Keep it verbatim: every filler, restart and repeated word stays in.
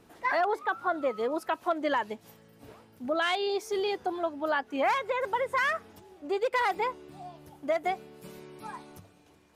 अरे उसका फोन दे दे, उसका फोन दिला दे। बुलाई इसलिए तुम लोग बुलाती है। दे बड़ी सा दीदी का है, दे दे दे